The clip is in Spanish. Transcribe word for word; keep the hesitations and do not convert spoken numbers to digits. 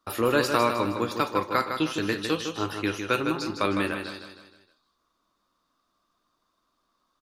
La flora estaba compuesta por cactus, helechos, angiospermas y palmeras.